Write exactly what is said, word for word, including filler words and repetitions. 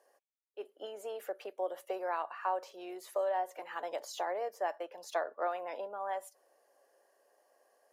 it's easy for people to figure out how to use Flowdesk and how to get started so that they can start growing their email list.